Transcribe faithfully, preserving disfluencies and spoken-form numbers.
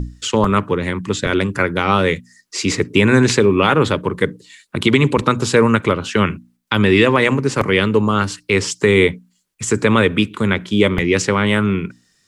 persona, por ejemplo, sea la encargada de si se tiene en el celular, o sea, porque aquí es bien importante hacer una aclaración. A medida vayamos desarrollando más este, este tema de Bitcoin aquí, a medida se vayan